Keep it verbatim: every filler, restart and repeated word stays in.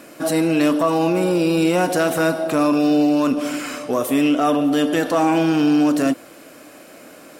لقوم يتفكرون وفي الأرض قطع متجاورات